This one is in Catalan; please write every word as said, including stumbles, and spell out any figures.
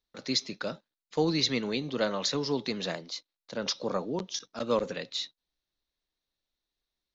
artística fou disminuint durant els seus últims anys transcorreguts a Dordrecht.